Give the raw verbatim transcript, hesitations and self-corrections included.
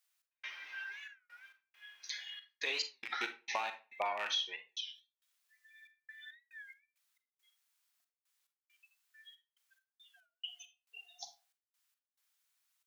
Daisy couldn't find the power switch.